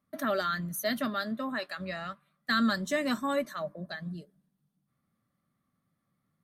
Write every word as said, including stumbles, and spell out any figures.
開頭難，寫作文都係噉樣，但文章嘅開頭好緊要